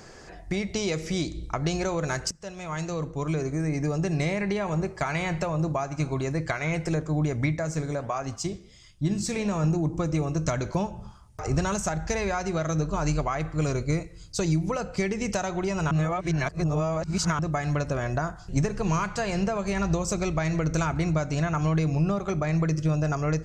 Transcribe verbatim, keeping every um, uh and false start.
பிடிஎஃப்இ அப்படிங்கிற ஒரு நச்சுத்தன்மை வாய்ந்த ஒரு பொருள் இருக்குது. இது வந்து நேரடியாக வந்து கணையத்தை வந்து பாதிக்கக்கூடியது. கணையத்தில் இருக்கக்கூடிய பீட்டா செல்களை பாதித்து இன்சுலினை வந்து உற்பத்தியை வந்து தடுக்கும். இதனால் சர்க்கரை வியாதி வர்றதுக்கும் அதிக வாய்ப்புகள் இருக்குது. ஸோ இவ்வளோ கெடுதி தரக்கூடிய அந்த வந்து பயன்படுத்த வேண்டாம். இதற்கு மாற்றாக எந்த வகையான தோசைகள் பயன்படுத்தலாம் அப்படின்னு பார்த்தீங்கன்னா, நம்மளுடைய முன்னோர்கள் பயன்படுத்திட்டு வந்த நம்மளுடைய